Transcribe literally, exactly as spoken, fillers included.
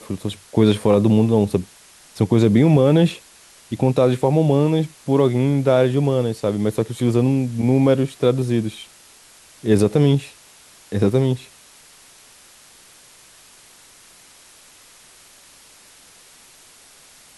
Essas coisas fora do mundo, não, sabe? São coisas bem humanas e contadas de forma humana por alguém da área de humanas, sabe? Mas só que utilizando números traduzidos. Exatamente. Exatamente.